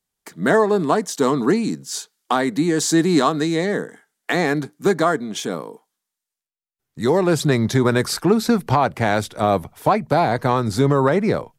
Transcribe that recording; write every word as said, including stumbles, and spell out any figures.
Marilyn Lightstone reads Idea City on the Air and The Garden Show. You're listening to an exclusive podcast of Fight Back on Zoomer Radio,